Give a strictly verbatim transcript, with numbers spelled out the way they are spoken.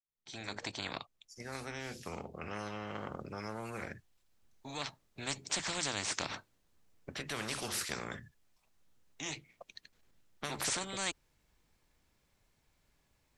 金額的には。金額で言うと、な、ななまんぐらい。うわ、めっちゃ買うじゃないですか。って言ってもにこっすけどね。え、僕そんな